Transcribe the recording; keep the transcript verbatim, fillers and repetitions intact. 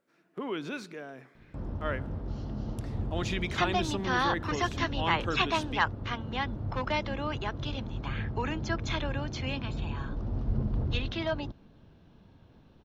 Who is this guy? All right. I want you to be kind to someone who's very close to you on purpose. 차당역 방면 고가도로 옆길입니다. 오른쪽 차로로 주행하세요. 일 킬로미터